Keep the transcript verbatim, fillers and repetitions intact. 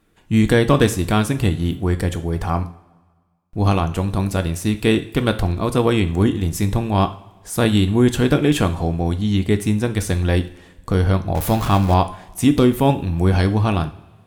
預計當地時間星期二會繼續會談。烏克蘭總統澤連斯基今日同歐洲委員會連線通話，誓言會取得呢場毫無意義嘅戰爭嘅勝利。佢向俄方喊話，指對方唔會喺烏克蘭